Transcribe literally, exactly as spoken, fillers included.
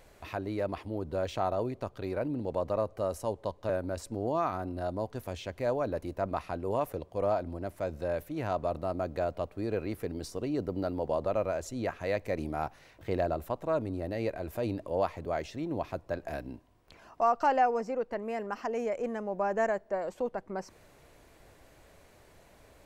محلية محمود شعراوي تقريرا من مبادرة صوتك مسموع عن موقف الشكاوى التي تم حلها في القرى المنفذ فيها برنامج تطوير الريف المصري ضمن المبادرة الرئاسية حياة كريمة خلال الفترة من يناير ألفين وواحد وعشرين وحتى الآن. وقال وزير التنمية المحلية إن مبادرة صوتك مسموع